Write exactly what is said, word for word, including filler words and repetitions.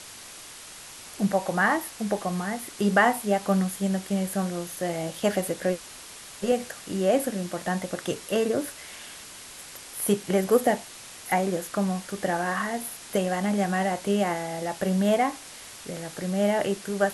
Un poco más, un poco más, y vas ya conociendo quiénes son los eh, jefes de proyecto. Y eso es lo importante, porque ellos, si les gusta a ellos cómo tú trabajas, te van a llamar a ti a la primera, de la primera, y tú vas